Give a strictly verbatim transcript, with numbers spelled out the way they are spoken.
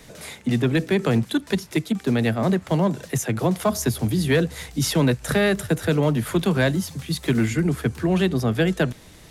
Il est développé par une toute petite équipe de manière indépendante et sa grande force, c'est son visuel. Ici, on est très très très loin du photoréalisme puisque le jeu nous fait plonger dans un véritable